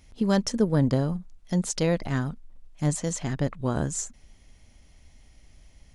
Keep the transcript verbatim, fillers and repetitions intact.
He went to the window and stared out, as his habit was.